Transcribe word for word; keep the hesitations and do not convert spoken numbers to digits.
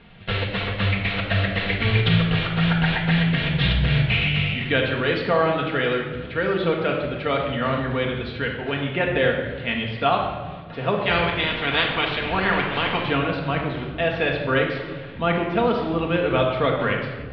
You've got your race car on the trailer, the trailer's hooked up to the truck, and you're on your way to the strip. But when you get there, can you stop? To help you out with the answer to that question, we're here with Michael Jonas. Michael's with S S Brakes. Michael, tell us a little bit about truck brakes.